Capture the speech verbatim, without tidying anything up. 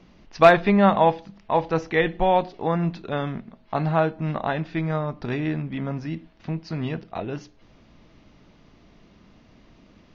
zwei Finger auf, auf das Skateboard und ähm, anhalten, ein Finger drehen, wie man sieht, funktioniert alles